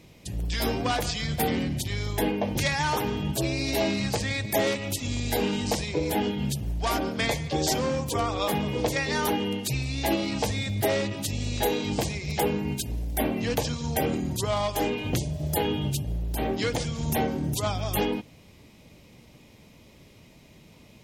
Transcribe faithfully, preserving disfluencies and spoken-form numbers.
Do what you can do, yeah. Easy, take it easy. What make you so rough, yeah. Easy, take it easy. You're too rough. You're too rough.